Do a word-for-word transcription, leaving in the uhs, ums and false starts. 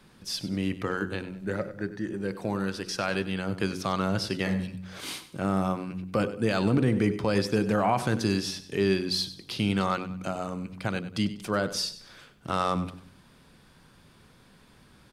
It's me, Bert, and the the, the corner is excited, you know, because it's on us again. Um, but yeah, limiting big plays. The, their offense is is keen on um, kind of deep threats. Um,